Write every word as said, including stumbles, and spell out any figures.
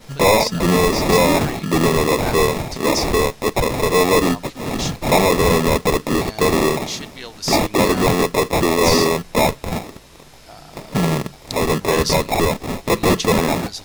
should be able to see now that uh, there's much better resolution.